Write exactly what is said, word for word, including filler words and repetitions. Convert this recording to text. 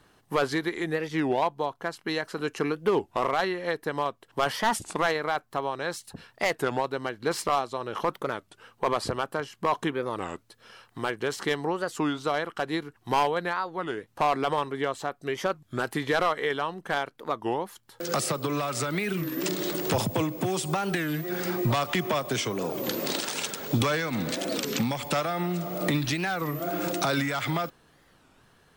وزیر انرژی واب با کسب صد و چهل و دو رأی اعتماد و شصت رأی رد توانست اعتماد مجلس را از آن خود کند و به سمتش باقی بداند. مجلس که امروز از سوی ظاهر قدیر معاون اول پارلمان ریاست میشد نتیجه را اعلام کرد و گفت اسدالله ضمیر په خپل پوست باندې باقی پاتې شولو. دویم محترم انجینر علی احمد